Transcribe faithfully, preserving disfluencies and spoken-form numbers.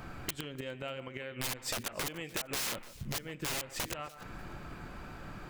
bisogno di andare magari all'università. Ovviamente, allora, ovviamente l'università